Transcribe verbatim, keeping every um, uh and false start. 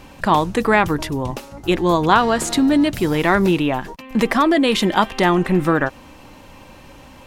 called the grabber tool. It will allow us to manipulate our media. The combination up-down converter